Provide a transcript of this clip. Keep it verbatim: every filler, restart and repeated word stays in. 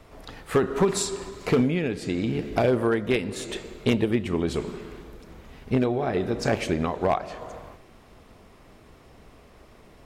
For it puts community over against individualism in a way that's actually not right.